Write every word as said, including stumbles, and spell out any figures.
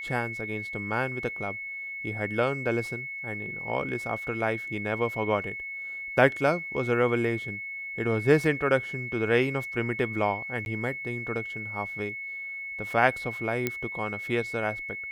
chance against a man with a club, he had learned the lesson, and in all his afterlife he never forgot it. That club was a revelation. It was his introduction to the reign of primitive law, and he met the introduction halfway. The facts of life took on a fiercer aspect.